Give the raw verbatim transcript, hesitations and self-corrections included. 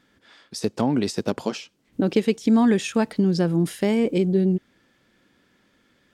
cet angle et cette approche ? Donc effectivement, le choix que nous avons fait est de